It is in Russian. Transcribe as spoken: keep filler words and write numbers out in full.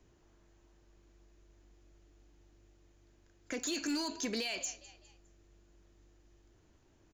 какие кнопки блять